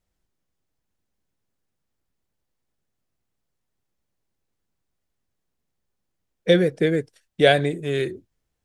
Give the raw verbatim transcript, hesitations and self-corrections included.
Evet, evet. Yani